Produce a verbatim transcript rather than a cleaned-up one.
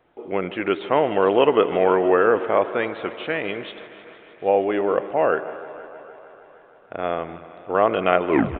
when Judah's home were a little bit more aware of how things have changed while we were apart. Um, Rhonda and I lived